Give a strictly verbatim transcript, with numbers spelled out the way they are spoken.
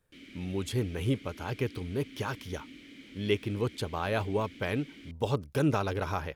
مجھے نہیں پتا کہ تم نے کیا کیا لیکن وہ چبایا ہوا پین بہت گندا لگ رہا ہے۔